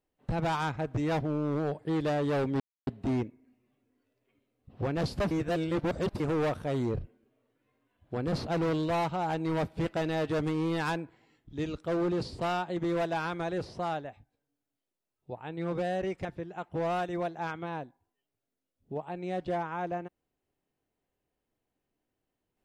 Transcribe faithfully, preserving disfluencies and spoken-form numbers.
تبع هديه إلى يوم الدين، ونستفيد لبحثه هو خير، ونسأل الله أن يوفقنا جميعا للقول الصائب والعمل الصالح، وأن يبارك في الأقوال والأعمال، وأن يجعلنا